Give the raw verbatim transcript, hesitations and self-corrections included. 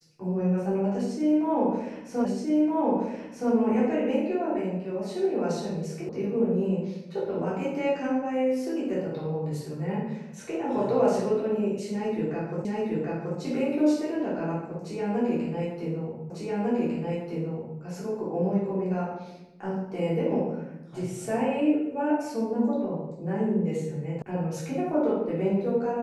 思います。あの、私も、その私も、その、やっぱり勉強は勉強、趣味は趣味、好きっていう風に、ちょっと分けて考えすぎてたと思うんですよね。好きなこはい。とは仕事にしないというか、こしないというか、こっち勉強してるんだから、こっちやんなきゃいけないっていうのこっちやんなきゃいけないっていうのがすごく思い込みがあって、でも、実はいはい。際はそんなことないんですよね。あの、好きなことって勉強か